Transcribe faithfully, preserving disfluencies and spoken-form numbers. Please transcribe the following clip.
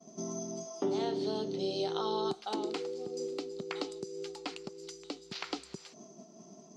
Never be all.